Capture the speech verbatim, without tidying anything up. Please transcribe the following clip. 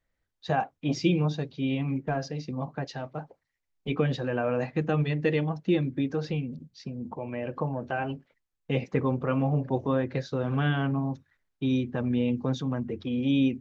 O sea, hicimos aquí en mi casa, hicimos cachapa y cónchale, la verdad es que también teníamos tiempito sin, sin comer como tal. Este, compramos un poco de queso de mano y también con su mantequillita